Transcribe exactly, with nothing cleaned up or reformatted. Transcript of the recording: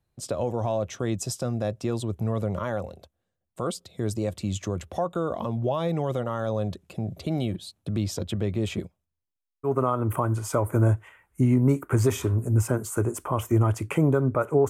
It's to overhaul a trade system that deals with Northern Ireland. First, here's the F T's George Parker on why Northern Ireland continues to be such a big issue. Northern Ireland finds itself in a unique position in the sense that it's part of the United Kingdom, but also